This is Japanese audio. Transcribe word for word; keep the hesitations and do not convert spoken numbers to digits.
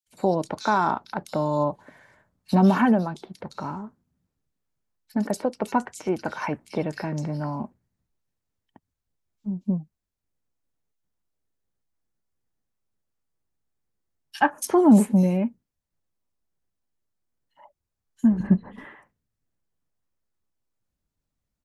フォーとか、あと、生春巻きとか、なんかちょっとパクチーとか入ってる感じの。うんうん。あ、そうなんですね。うん